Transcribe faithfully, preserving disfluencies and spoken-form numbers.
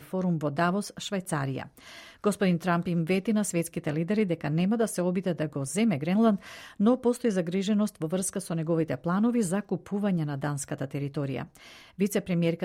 форум во Давос, Швајцарија. Господин Трамп им вети на светските лидери дека нема да се обиде да го земе Гренланд, но постои загриженост во врска со неговите планови за купување на данската територија. Вице-премиерка